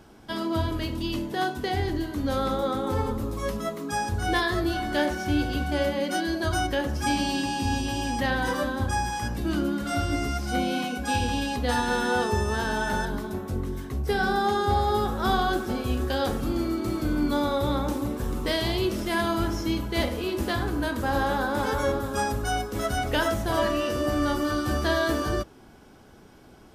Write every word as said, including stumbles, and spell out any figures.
わめきたてるの何かしてるのかしら不思議だわ長時間の停車をしていたらばガソリンの無駄